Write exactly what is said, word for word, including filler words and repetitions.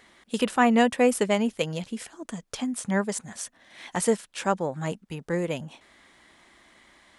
He could find no trace of anything, yet he felt a tense nervousness, as if trouble might be brooding.